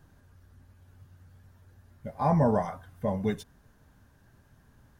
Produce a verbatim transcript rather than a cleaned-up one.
The Amarok from which